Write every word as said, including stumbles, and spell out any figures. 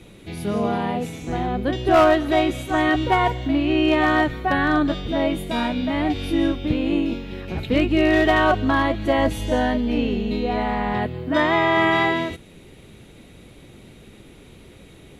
So I slammed the doors, they slammed at me. I found a place I meant to be. I figured out my destiny at last.